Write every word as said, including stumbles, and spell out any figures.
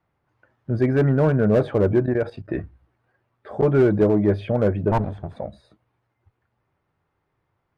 Nous examinons une loi sur la biodiversité. Trop de dérogations la videraient de son sens.